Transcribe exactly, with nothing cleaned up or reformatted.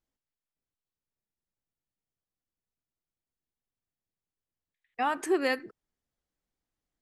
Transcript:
然后特别